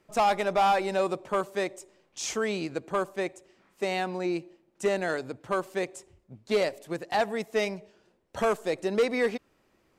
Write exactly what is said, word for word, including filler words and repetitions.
Talking about, you know, the perfect tree, the perfect family dinner, the perfect gift, with everything perfect. And maybe you're here